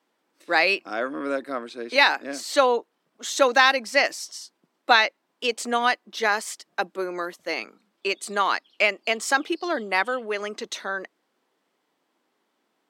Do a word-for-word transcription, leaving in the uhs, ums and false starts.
right? I remember that conversation. Yeah. yeah. So, so that exists, but it's not just a boomer thing. It's not. And, and some people are never willing to turn